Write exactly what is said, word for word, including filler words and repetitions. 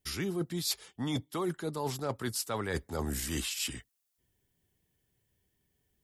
Живопись не только должна представлять нам вещи,